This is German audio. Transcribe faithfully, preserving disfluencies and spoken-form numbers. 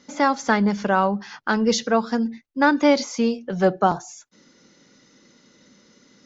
auf seine Frau angesprochen, nannte er sie „The Boss“.